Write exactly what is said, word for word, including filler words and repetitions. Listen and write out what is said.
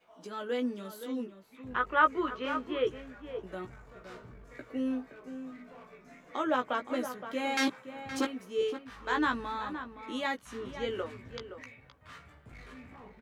Jangan lo nyosu aklabu jenje dan kun olo akla pen suke chendie banama iya ti je lo